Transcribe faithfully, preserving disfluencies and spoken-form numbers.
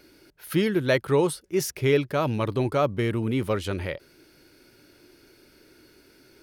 Field lacrosse اس کھیل کا مردوں کا بیرونی ورژن ہے۔